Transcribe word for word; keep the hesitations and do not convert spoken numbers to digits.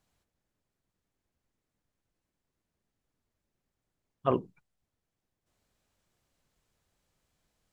خل-